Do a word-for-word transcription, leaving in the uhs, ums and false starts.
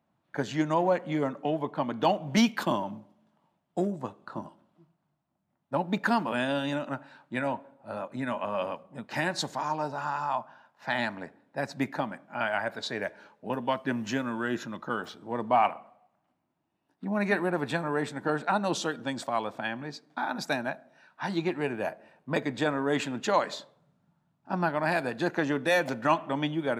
Because you know what? You're an overcomer. Don't become, overcome. Don't become, well, you know, you know, uh, you know, uh, cancer follows our family. That's becoming. I, I have to say that. What about them generational curses? What about them? You want to get rid of a generational curse? I know certain things follow families. I understand that. How you get rid of that? Make a generational choice. I'm not going to have that. Just because your dad's a drunk don't mean you got to